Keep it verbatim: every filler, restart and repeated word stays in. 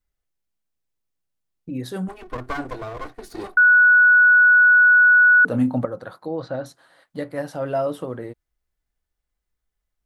Y eso es muy importante. La verdad es que estoy también comprar otras cosas, ya que has hablado sobre